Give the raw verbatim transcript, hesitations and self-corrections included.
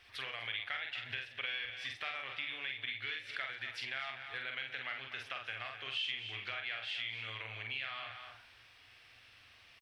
americane, ci despre sistarea rotirii unei brigăzi care deținea elemente în mai multe state NATO, și în Bulgaria și în România.